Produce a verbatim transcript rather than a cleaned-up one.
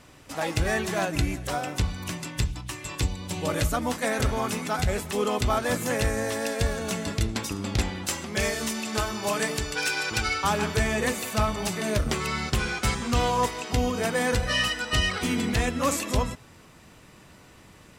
y delgadita. Por esa mujer bonita es puro padecer. Me enamoré al ver esa mujer, no pude ver y menos con